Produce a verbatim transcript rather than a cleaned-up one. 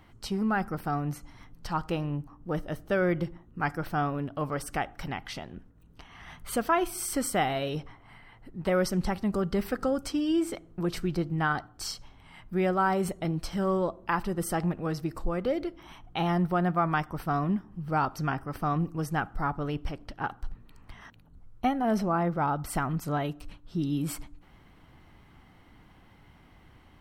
two microphones talking with a third microphone over a Skype connection. Suffice to say, there were some technical difficulties which we did not realize until after the segment was recorded, and one of our microphone, Rob's microphone, was not properly picked up. And that is why Rob sounds like he's